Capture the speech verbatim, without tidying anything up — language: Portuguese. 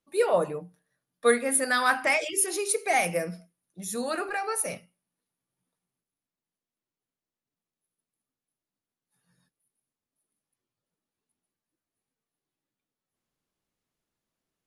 piolho, porque senão até isso a gente pega. Juro pra você.